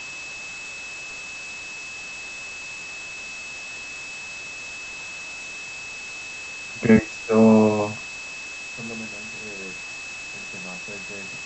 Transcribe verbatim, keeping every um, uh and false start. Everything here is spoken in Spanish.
Que he visto cuando me lancé el tema pues, de